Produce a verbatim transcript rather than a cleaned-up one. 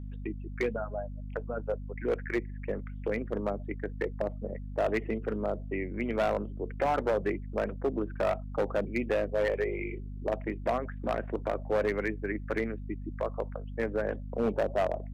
investīciju piedāvājumiem, tad vajadzētu būt ļoti kritiskiem par to informāciju, kas tiek pasniegta. Tā visa informācija, viņu vēlams būtu pārbaudīt, vai nu publiskā kaut kādā vidē, vai arī Latvijas bankas mājaslapā, ko arī var izdarīt par investīciju pakalpojumu sniedzējiem un tā tālāk.